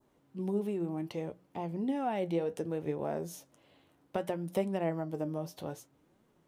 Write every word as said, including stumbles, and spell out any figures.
movie we went to. I have no idea what the movie was, but the thing that I remember the most was